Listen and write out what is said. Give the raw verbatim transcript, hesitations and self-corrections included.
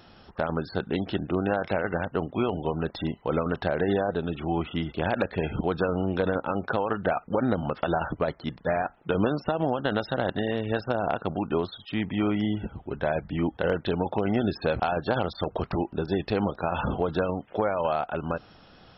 ta majalisar ɗinkin duniya tare da haɗin gwiwar gwamnati walau na tarayya da na jihohi ke haɗa kai wajen ganin an kawar da wannan matsala baki ɗaya. Domin samun wannan nasara ne yasa aka buɗe wasu cibiyoyi guda biyu tare da taimakon UNICEF a jihar Sokoto da zai taimaka wajen koyawa almajiri